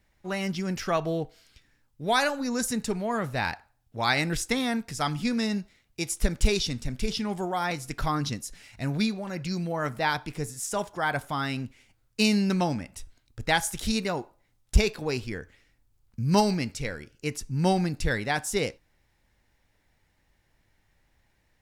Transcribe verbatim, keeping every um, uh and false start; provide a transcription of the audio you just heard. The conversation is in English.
land you in trouble. Why don't we listen to more of that? Well, I understand, because I'm human. It's temptation. Temptation overrides the conscience. And we want to do more of that because it's self-gratifying in the moment. But that's the keynote takeaway here. Momentary. It's momentary. That's it.